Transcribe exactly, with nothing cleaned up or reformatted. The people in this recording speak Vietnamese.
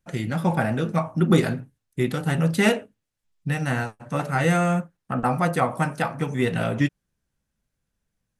thì nó không phải là nước ngọt nước biển thì tôi thấy nó chết. Nên là tôi thấy ờ, nó đóng vai trò quan trọng trong việc ờ, duy